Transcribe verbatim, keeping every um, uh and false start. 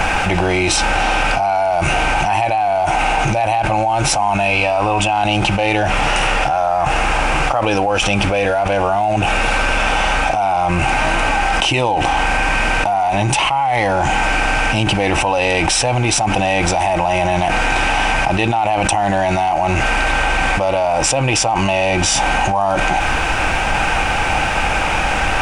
degrees. Uh, I had a, that happen once on a uh, Little Giant incubator. Uh, probably the worst incubator I've ever owned. Um, killed uh, an entire incubator full of eggs, seventy something eggs I had laying in it. I did not have a turner in that one, but uh, seventy something eggs weren't